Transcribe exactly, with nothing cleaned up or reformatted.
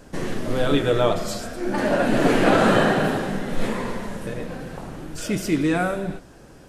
Vabbè, lì della eh, sì, sì, le ha